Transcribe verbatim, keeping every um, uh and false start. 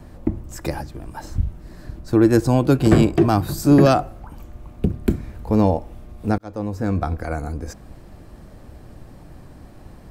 つけ始めます。それでその時にまあ普通はこの中戸の旋盤からなんです。